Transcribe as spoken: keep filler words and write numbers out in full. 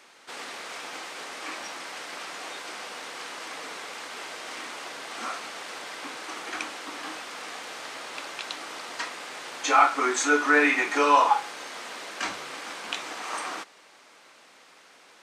Jackboots look ready to go.